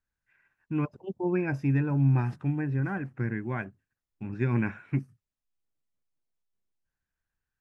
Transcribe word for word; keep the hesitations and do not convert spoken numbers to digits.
No es un hobby así de lo más convencional, pero igual, funciona.